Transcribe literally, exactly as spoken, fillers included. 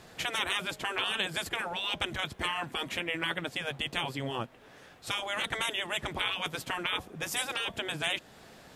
that has this turned on is this going to roll up into its power function, and you're not going to see the details you want. So we recommend you recompile with this turned off. This is an optimization.